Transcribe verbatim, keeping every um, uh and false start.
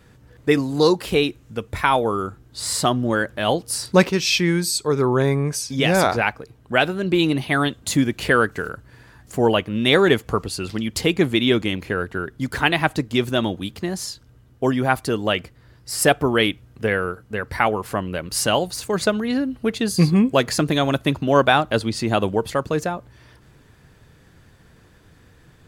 They locate the power somewhere else. Like his shoes or the rings. Yes, yeah. exactly. Rather than being inherent to the character for like narrative purposes, when you take a video game character, you kind of have to give them a weakness, or you have to like separate their their power from themselves for some reason, which is mm-hmm. like something I want to think more about as we see how the Warp Star plays out.